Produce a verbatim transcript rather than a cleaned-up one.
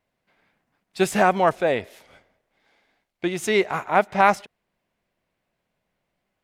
Just have more faith. But you see, I, I've pastored